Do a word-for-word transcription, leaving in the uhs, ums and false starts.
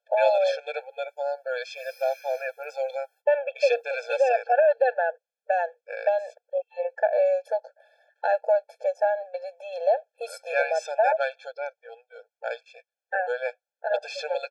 Boyaları, şunları bunları falan böyle şeyleri daha pahalı yaparız, oradan işletleriz vesaire. Para ödemem ben. Evet. Ben e, çok alkol tüketen biri değilim. Hiç değilim hatta. Yani insanlar belki öder diye onu diyorum. Belki. Evet. Böyle atıştırmalık